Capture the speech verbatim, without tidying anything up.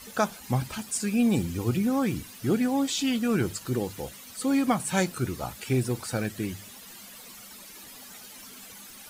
か、また次により良い、より美味しい料理を作ろうと、そういうまあサイクルが継続されていって、